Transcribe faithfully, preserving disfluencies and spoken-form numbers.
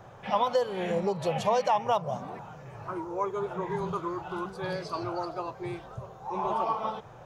আমাদের লোকজন সবাই তো আমরা আমরা ওয়ার্ল্ড কাপে রবীন্দ্র হচ্ছে সামনে ওয়ার্ল্ড কাপ আপনি কোন দল